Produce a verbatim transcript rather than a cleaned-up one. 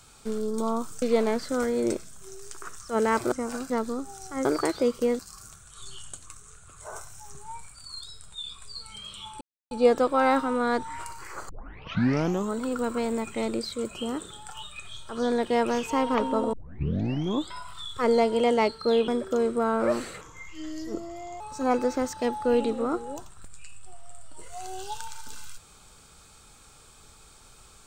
নিমখ যেনে চৰি জ্বলা যাব যাব চাইজলকা দেখি ভিডিঅ'টো কৰাৰ সময়ত নহ'ল সেইবাবে এনেকৈ দিছোঁ এতিয়া আপোনালোকে এবাৰ চাই ভাল পাব ভাল লাগিলে লাইক কৰিব কৰিব আৰু চেনেলটো সাবস্ক্ৰাইব কৰি দিব।